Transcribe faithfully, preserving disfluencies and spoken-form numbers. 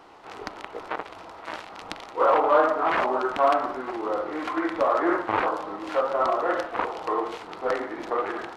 Well, right now we're trying to uh, increase our imports and cut down our exports, so the thing, because it